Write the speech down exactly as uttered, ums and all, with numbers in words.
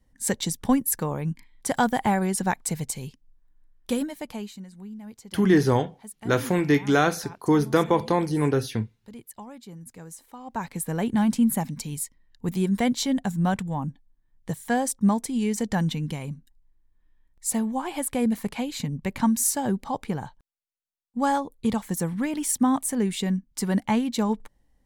such as point scoring, to other areas of activity. Gamification as we know it today. Tous les ans, la fonte des glaces cause d'importantes inondations. But its origins go as far back as the late nineteen seventies with the invention of Mud one, the first multi-user dungeon game. So why has gamification become so popular? Well, it offers a really smart solution to an age-old